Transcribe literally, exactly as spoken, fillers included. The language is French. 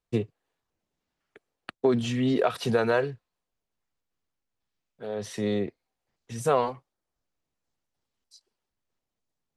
Et produit artisanal, euh, c'est c'est ça, hein?